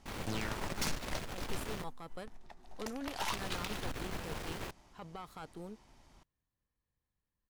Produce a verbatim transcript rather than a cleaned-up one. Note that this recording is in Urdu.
کسی موقع پر انہوں نے اپنا نام تبدیل کر کے حبہ خاتون